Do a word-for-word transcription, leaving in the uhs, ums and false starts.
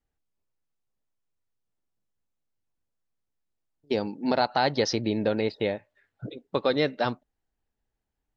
Ya merata aja sih di Indonesia. Pokoknya